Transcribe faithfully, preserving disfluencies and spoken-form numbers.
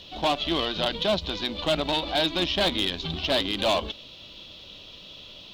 Coiffures are just as incredible as the shaggiest shaggy dogs.